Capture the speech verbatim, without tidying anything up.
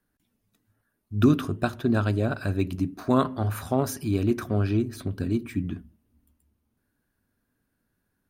D'autres partenariats avec des points en France et à l'étranger sont à l'étude.